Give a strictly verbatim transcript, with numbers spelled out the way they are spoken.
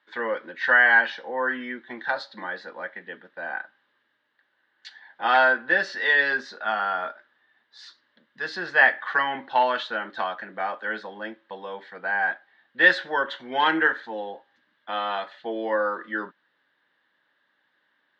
throw it in the trash, or you can customize it like I did with that. Uh, this is uh, this is that chrome polish that I'm talking about. There is a link below for that. This works wonderful uh, for your